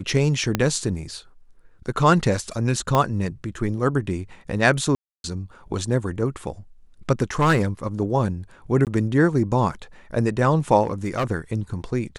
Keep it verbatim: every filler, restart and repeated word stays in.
change their destinies. The contest on this continent between liberty and absolutism was never doubtful, but the triumph of the one would have been dearly bought and the downfall of the other incomplete.